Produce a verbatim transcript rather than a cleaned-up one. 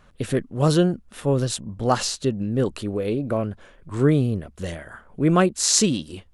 If it wasn't for this blasted Milky Way gone green up there, we might see